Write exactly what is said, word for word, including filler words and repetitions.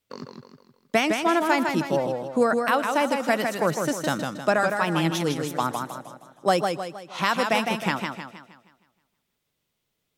Banks want to find people who are outside the credit score system but are financially responsible, like have a bank account,